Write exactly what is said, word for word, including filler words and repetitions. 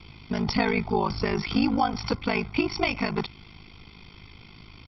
And Terry Gore says he wants to play peacemaker, but